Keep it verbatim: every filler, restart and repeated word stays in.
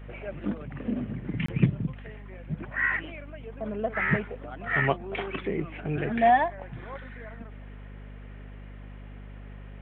நல்ல சன்லைட். ஆமா, சன்லைட்.